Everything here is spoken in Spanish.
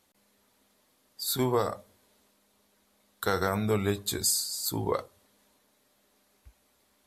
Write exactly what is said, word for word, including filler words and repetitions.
¡ suba! ¡ cagando leches , suba !